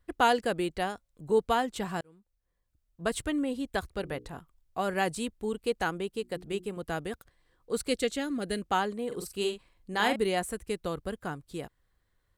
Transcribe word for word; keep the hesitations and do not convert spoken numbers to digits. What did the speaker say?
اندر پال کا بیٹا گوپال چہارم بچپن میں ہی تخت پر بیٹھا اور راجیب پور کے تانبے کے کتبے کے مطابق اس کے چچا مدن پال نے اس کے نائب ریاست کے طور پر کام کیا۔